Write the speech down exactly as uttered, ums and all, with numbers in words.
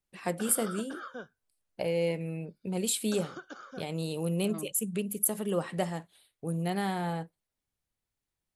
الحديثة دي آم، ماليش فيها. يعني وان انت اه. اسيب بنتي تسافر لوحدها، وان انا